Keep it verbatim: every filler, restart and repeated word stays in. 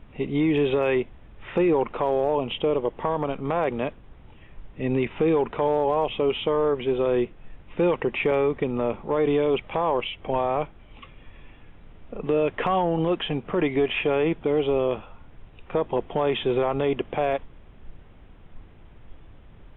it uses a field coil instead of a permanent magnet, and the field coil also serves as a filter choke in the radio's power supply. The cone looks in pretty good shape. There's a couple of places that I need to pat